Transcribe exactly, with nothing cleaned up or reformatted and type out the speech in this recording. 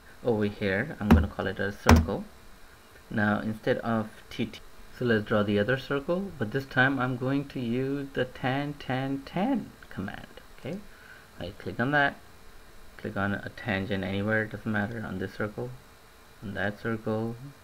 over here. I'm going to call it a circle. Now instead of T T, so let's draw the other circle, but this time I'm going to use the tan tan tan command. Okay, I click on that, click on a tangent anywhere, it doesn't matter, on this circle, on that circle,